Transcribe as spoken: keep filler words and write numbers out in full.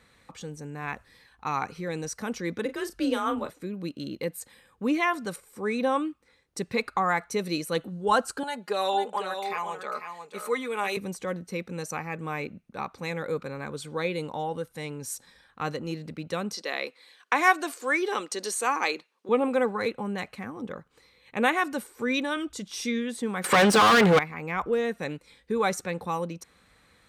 options in that uh, here in this country, but it goes beyond what food we eat. It's, we have the freedom to pick our activities, like what's going to go, on, go our calendar. on our calendar. Before you and I even started taping this, I had my uh, planner open and I was writing all the things uh, that needed to be done today. I have the freedom to decide what I'm going to write on that calendar. And I have the freedom to choose who my friends are and who I hang out with and who I spend quality time